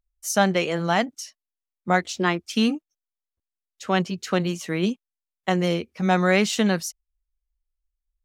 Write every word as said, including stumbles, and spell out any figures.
Sunday in Lent, March nineteenth, twenty twenty-three, and the commemoration of